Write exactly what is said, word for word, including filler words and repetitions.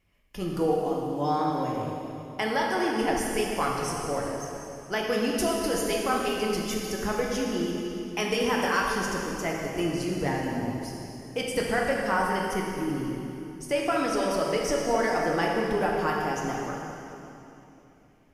can go a long way. And luckily we have State Farm to support us. Like when you talk to a State Farm agent to choose the coverage you need, and they have the options to protect the things you value most. It's the perfect positive tip you need. State Farm is also a big supporter of the Mike Cultura Podcast Network.